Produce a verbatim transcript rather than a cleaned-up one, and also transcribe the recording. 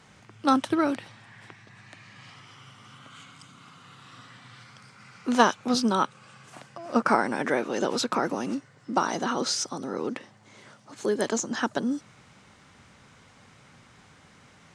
onto the road. That was not a car in our driveway. That was a car going by the house on the road. Hopefully that doesn't happen.